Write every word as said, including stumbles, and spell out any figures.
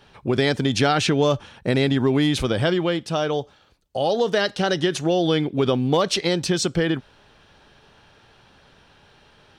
with Anthony Joshua and Andy Ruiz for the heavyweight title. All of that kind of gets rolling with a much anticipated